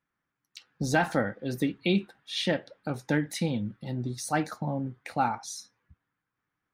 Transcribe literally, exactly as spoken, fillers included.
"Zephyr" is the eighth ship of thirteen in the "Cyclone" class.